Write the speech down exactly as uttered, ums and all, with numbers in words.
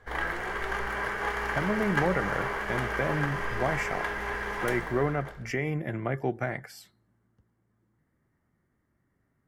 Emily Mortimer and Ben Whishaw play grown-up Jane and Michael Banks.